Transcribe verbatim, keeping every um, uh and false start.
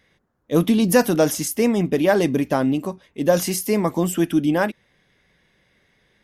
È utilizzato dal sistema imperiale britannico e dal sistema consuetudinario